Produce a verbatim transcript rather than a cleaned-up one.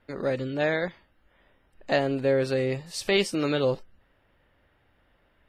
right in there, and there's a space in the middle.